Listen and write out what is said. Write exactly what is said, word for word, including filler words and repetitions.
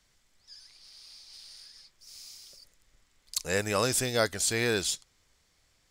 And the only thing I can say is